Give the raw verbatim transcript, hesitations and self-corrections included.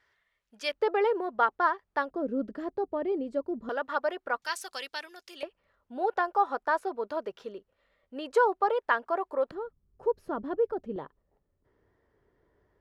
ଯେତେବେଳେ ମୋ ବାପା ତାଙ୍କ ହୃଦ୍‌ଘାତ ପରେ ନିଜକୁ ଭଲ ଭାବରେ ପ୍ରକାଶ କରିପାରୁନଥିଲେ, ମୁଁ ତାଙ୍କ ହତାଶବୋଧ ଦେଖିଲି। ନିଜ ଉପରେ ତାଙ୍କର କ୍ରୋଧ ଖୁବ୍ ସ୍ୱାଭାବିକ ଥିଲା।